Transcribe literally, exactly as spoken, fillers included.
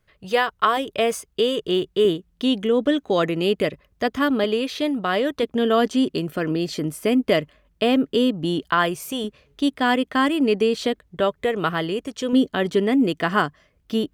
या I S A ए ए की global coordinator तथा Malaysian biotechnology information centre M A B I सी की कार्यकारी निदेशक डॉक्टर महालेतचुमी अर्जुनन ने कहा कि